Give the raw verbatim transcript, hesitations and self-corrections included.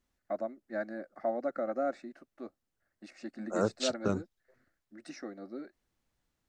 Adam yani havada karada her şeyi tuttu. Hiçbir şekilde Evet geçit cidden. vermedi. Müthiş oynadı.